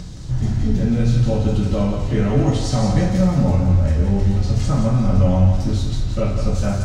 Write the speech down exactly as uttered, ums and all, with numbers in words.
En resultatet av flera års samarbete med mig och vi har satt samman den här dagen just för att, så att säga,